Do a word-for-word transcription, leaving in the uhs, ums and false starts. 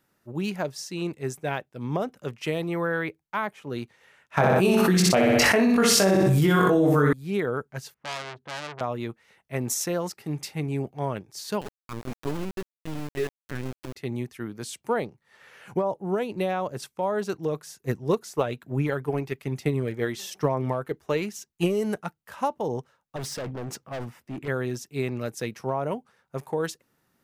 we have seen is that the month of January actually had increased by ten percent year over year as far as dollar value, and sales continue on. So I'm going to continue through the spring. Well, right now, as far as it looks, it looks like we are going to continue a very strong marketplace in a couple of segments of the areas in, let's say, Toronto, of course,